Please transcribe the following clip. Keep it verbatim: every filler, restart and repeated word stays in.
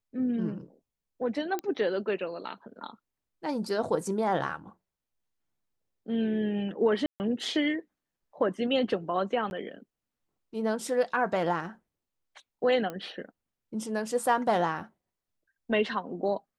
嗯，嗯，我真的不觉得贵州的辣很辣。那你觉得火鸡面辣吗？嗯，我是能吃火鸡面整包酱的人，你能吃二倍辣？我也能吃，你只能吃三倍辣？没尝过。